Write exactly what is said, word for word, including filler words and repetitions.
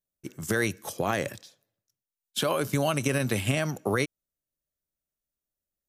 very quiet. So if you want to get into ham radio,